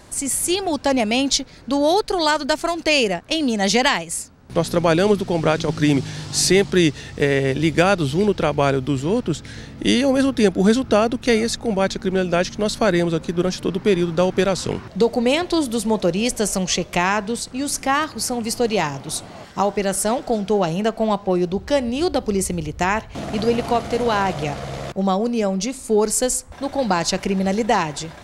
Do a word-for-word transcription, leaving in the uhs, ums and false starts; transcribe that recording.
simultaneamente do outro lado da fronteira, em Minas Gerais. Nós trabalhamos no combate ao crime sempre é, ligados um no trabalho dos outros e, ao mesmo tempo, o resultado que é esse combate à criminalidade que nós faremos aqui durante todo o período da operação. Documentos dos motoristas são checados e os carros são vistoriados. A operação contou ainda com o apoio do Canil da Polícia Militar e do helicóptero Águia, uma união de forças no combate à criminalidade.